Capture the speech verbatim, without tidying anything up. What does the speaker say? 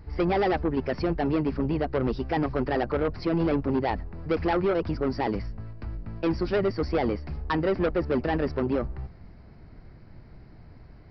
señala la publicación también difundida por Mexicano contra la Corrupción y la Impunidad, de Claudio X González. En sus redes sociales, Andrés López Beltrán respondió: